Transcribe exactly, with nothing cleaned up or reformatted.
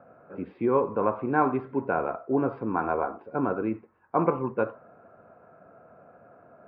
repetició de la final disputada una setmana abans a Madrid amb resultats